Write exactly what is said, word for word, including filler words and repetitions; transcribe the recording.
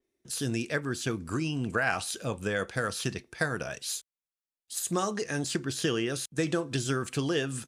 in the ever-so-green grass of their parasitic paradise. Smug and supercilious, they don't deserve to live,